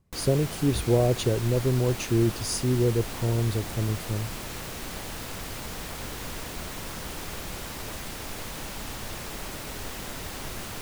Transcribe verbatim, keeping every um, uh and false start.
Sunny keeps watch, yet never more true, to see where the poems are coming from.